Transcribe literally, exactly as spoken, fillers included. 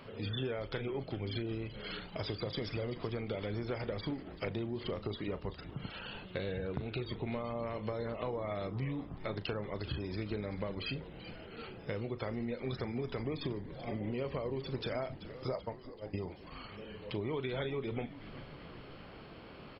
jiya karfe uku mu je association islamic wajen da alhaji za hada su a daibo su akan su airport mun kai su kuma bayan awa biyu aka kira mu aka ce jirgin nan babu shi muka tambaye su me ya faru suka ce a za a fara yau to yau dai har yau dai ban